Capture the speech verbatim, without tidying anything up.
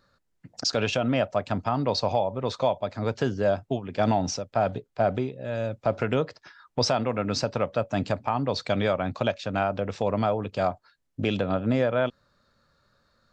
ska du köra en metakampanj då, så har vi då skapat kanske tio olika annonser per, per, eh, per produkt. Och sen då när du sätter upp detta en kampanj då, så kan du göra en collection ad där du får de här olika bilderna där nere.